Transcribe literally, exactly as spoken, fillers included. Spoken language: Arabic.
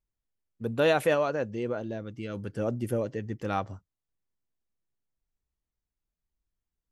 بتضيع فيها وقت قد ايه بقى اللعبة دي، او بتقضي فيها وقت قد ايه بتلعبها؟